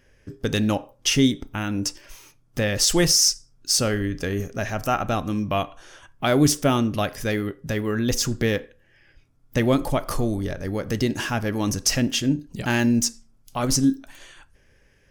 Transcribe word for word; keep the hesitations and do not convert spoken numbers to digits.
but they're not cheap, and they're Swiss, so they they have that about them. But I always found like they were they were a little bit, they weren't quite cool yet. They were they didn't have everyone's attention, yeah. and I was